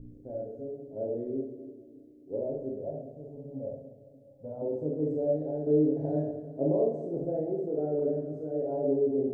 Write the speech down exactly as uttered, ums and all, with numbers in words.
Patterson, I leave. Well, I think that's just what you know. But I will simply say I leave amongst the things that I would have to say I leave in